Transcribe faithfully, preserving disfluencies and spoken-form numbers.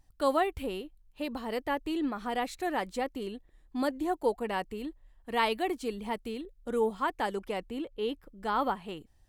कवळठे हे भारतातील महाराष्ट्र राज्यातील मध्य कोकणातील रायगड जिल्ह्यातील रोहा तालुक्यातील एक गाव आहे.